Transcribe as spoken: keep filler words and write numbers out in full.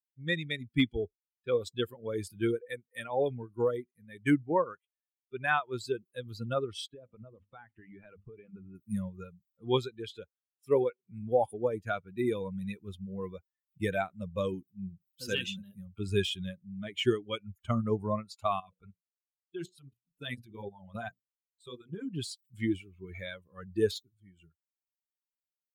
many, many people tell us different ways to do it, and, and all of them were great, and they do work. But now it was a, it was another step, another factor you had to put into the, you know, the it wasn't just a throw it and walk away type of deal. I mean, it was more of a get out in the boat and position it, it, you know, position it, and make sure it wasn't turned over on its top. And there's some things to go along with that. So the new diffusers we have are a disc diffuser.